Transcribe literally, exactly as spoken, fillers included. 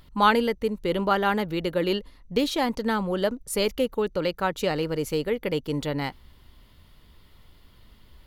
மாநிலத்தின் பெரும்பாலான வீடுகளில் டிஷ் ஆண்டெனா மூலம் செயற்கைக்கோள் தொலைக்காட்சி அலைவரிசைகள் கிடைக்கின்றன.